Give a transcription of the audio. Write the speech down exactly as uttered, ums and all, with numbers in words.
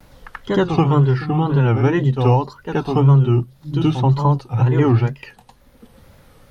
quatre-vingt-deux chemin de la Vallée du Tordre, quatre-vingt-deux, deux cent trente à Léojac